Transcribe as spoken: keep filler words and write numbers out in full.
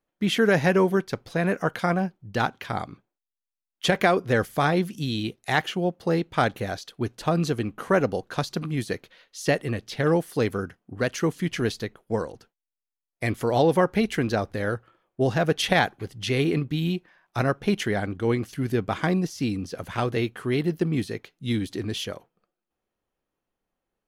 be sure to head over to planet arcana dot com. Check out their five E actual play podcast with tons of incredible custom music set in a tarot-flavored, retro-futuristic world. And for all of our patrons out there, we'll have a chat with J and B on our Patreon going through the behind-the-scenes of how they created the music used in the show.